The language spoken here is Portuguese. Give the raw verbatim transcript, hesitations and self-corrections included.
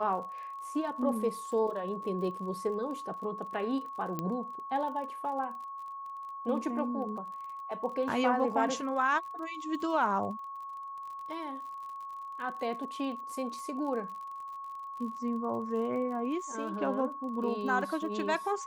Se a Hum. professora entender que você não está pronta para ir para o grupo, ela vai te falar. Não te Entendi. preocupa. É porque eles Aí eu vou fazem vários. continuar no individual É, até tu te sentir segura. e desenvolver. Aí sim que eu vou Aham, pro grupo. Na hora que eu isso, já tiver isso.